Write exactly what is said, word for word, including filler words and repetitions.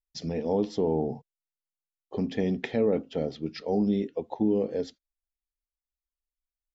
This may also contain characters which only occur as